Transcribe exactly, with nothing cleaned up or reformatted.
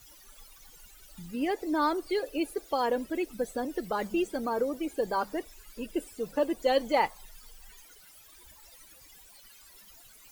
Vietnam च इस पारंपरिक बसंत बाड्ढी समारोह् दी सदाकत इक सुखद चरज ऐ।